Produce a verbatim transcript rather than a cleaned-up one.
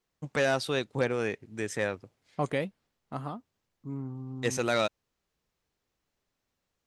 un pedazo de cuero de, de cerdo. Ok. Ajá. Esa Mm, es la